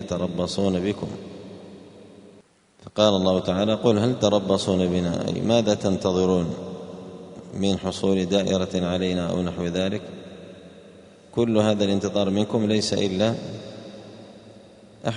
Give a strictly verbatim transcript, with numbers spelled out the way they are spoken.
يتربصون بكم. فقال الله تعالى: قل هل تربصون بنا، أي ماذا تنتظرون من حصول دائرة علينا أو نحو ذلك؟ كل هذا الانتظار منكم ليس إلا